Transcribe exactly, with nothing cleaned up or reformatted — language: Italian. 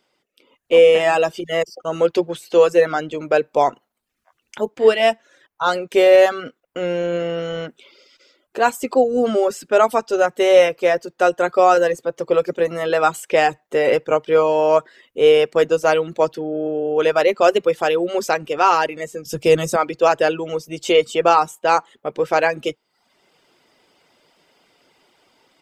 e alla fine sono molto gustose, ne mangi un bel po'. Oppure anche mm, classico hummus, però fatto da te, che è tutt'altra cosa rispetto a quello che prendi nelle vaschette, e proprio e puoi dosare un po' tu le varie cose, puoi fare hummus anche vari, nel senso che noi siamo abituati all'hummus di ceci e basta, ma puoi fare anche